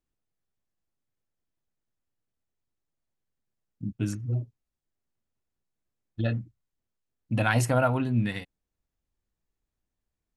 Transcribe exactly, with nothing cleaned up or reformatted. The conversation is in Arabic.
بالظبط. لا، ده انا عايز كمان اقول ان